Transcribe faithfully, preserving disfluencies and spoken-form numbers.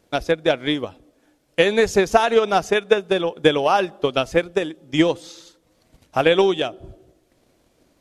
nacer de arriba. Es necesario nacer desde lo, de lo alto, nacer de Dios. Aleluya.